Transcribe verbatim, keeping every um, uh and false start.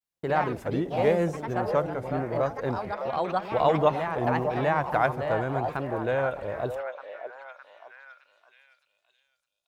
لاعب الفريق جاهز للمشاركه في مباراه انتر، واوضح واوضح ان اللاعب تعافى تماما الحمد لله. الف